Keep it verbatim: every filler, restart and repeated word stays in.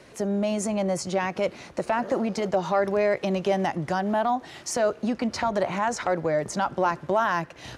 It's amazing in this jacket, the fact that we did the hardware in, again, that gunmetal, so you can tell that it has hardware. It's not black black,